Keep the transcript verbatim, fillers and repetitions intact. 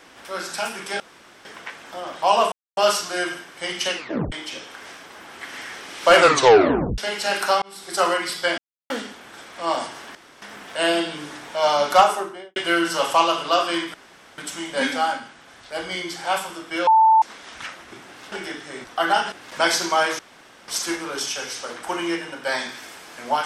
So it's time to get uh, all of us live paycheck to paycheck. By the time paycheck comes, it's already spent. Uh, and uh, God forbid there's a fala beloved between that time. That means half of the bill we get paid are not maximized stimulus checks by putting it in the bank and watching